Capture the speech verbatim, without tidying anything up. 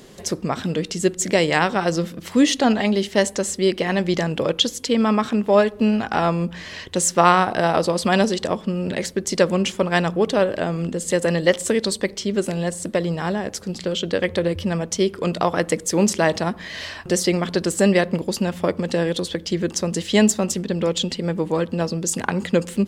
Zug machen durch die siebziger Jahre. Also früh stand eigentlich fest, dass wir gerne wieder ein deutsches Thema machen wollten. Ähm, das war äh, also aus meiner Sicht auch ein expliziter Wunsch von Rainer Rother. Ähm, das ist ja seine letzte Retrospektive, seine letzte Berlinale als künstlerischer Direktor der Kinemathek und auch als Sektionsleiter. Deswegen machte das Sinn. Wir hatten großen Erfolg mit der Retrospektive zwanzig vierundzwanzig mit dem deutschen Thema. Wir wollten da so ein bisschen anknüpfen.